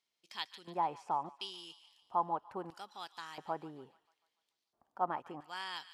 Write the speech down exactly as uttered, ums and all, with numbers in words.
ขาดทุนใหญ่สองปีพอหมดทุนก็พอตายพอดีก็หมายถึงว่า